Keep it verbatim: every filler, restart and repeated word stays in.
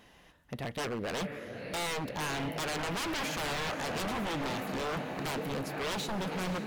I talk to everybody. And um, at our November show, I interviewed Matthew about the inspiration behind the